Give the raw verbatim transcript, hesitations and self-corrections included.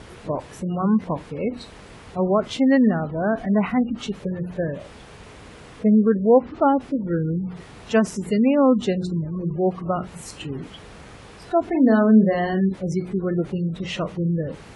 box in one pocket, a watch in another, and a handkerchief in the third. Then he would walk about the room, just as any old gentleman would walk about the street, stopping now and then as if he were looking into shop windows.